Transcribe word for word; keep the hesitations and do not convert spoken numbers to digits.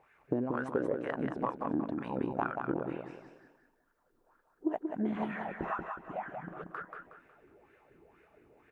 When Christmas begins, welcome to me without noise. What the matter about their look?